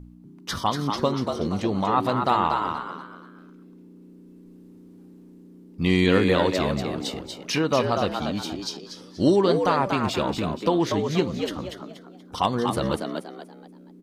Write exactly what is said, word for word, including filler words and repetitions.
长川恐就麻烦大了。女儿了解母亲，知道她的脾气，无论大病小病都是应承，旁人怎么